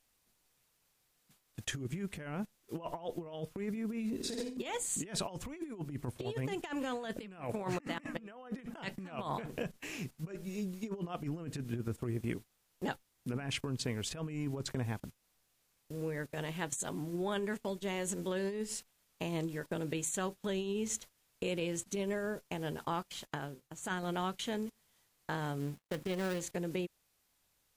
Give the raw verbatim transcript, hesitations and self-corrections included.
The two of you, Kara. Well, all, will all three of you be singing? Yes. Yes, all three of you will be performing. Do you think I'm going to let them no. perform without me? No, I do not. Now, come on. But you, you will not be limited to the three of you. No. The Mashburn Singers. Tell me what's going to happen. We're going to have some wonderful jazz and blues, and you're going to be so pleased. It is dinner and an auction, uh, a silent auction. Um, the dinner is going to be